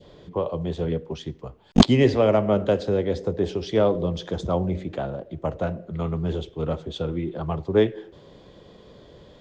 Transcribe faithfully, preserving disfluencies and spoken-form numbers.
el més aviat possible. Quin és el gran avantatge d'aquesta T social? Doncs que està unificada i, per tant, no només es podrà fer servir a Martorell,